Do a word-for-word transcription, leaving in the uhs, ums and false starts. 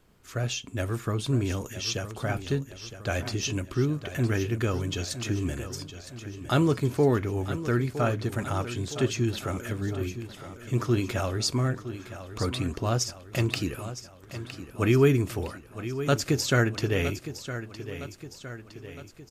Fresh, never frozen meal is chef-crafted, dietitian-approved, and ready to go in just two minutes. I'm looking forward to over thirty-five different options to choose from every week, including Calorie Smart, Protein Plus, and Keto. What are you waiting for? Let's get started today.